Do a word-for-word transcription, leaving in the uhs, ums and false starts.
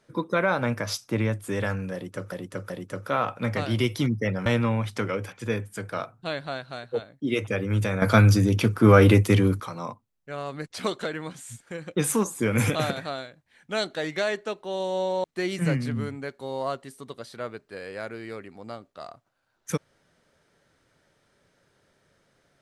そこからなんか知ってるやつ選んだりとかりとかりとか、なんか履はい。歴みたいな前の人が歌ってたやつとかはいはいはいはい。入れたりみたいな感じで曲は入れてるかな。いやー、めっちゃわかります。え、そうっすよね。はいはい。なんか意外とこう、で、いざ自うん。分でこう、アーティストとか調べてやるよりもなんか、